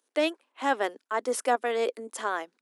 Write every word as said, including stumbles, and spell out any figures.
Thank heaven I discovered it in time.